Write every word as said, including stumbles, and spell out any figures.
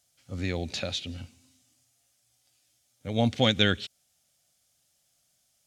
of the Old Testament. At one point, they're